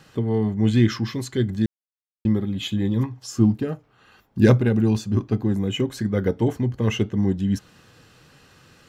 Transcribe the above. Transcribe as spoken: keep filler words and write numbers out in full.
в музее Шушенское, где Владимир Ильич Ленин в ссылке. Я приобрел себе вот такой значок, всегда готов, ну, потому что это мой девиз.